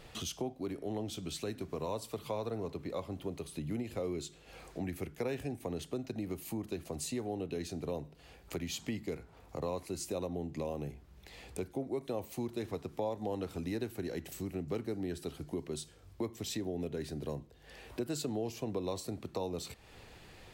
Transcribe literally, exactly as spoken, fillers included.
Geskok oor die onlangse besluit op 'n raadsvergadering wat op die agt en twintigste Junie gehou is om die verkryging van 'n splinternuwe voertuig van sewehonderdduisend rand vir die speaker, raadslid Stella Mondlane. Dit kom ook na 'n voertuig wat 'n paar maande gelede vir die uitvoerende burgemeester gekoop is, ook vir sewehonderdduisend rand. Dit is 'n mors van belastingbetalers.